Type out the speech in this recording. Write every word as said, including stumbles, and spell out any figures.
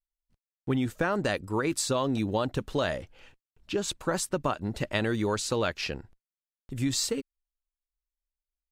When you found that great song you want to play, just press the button to enter your selection. If you save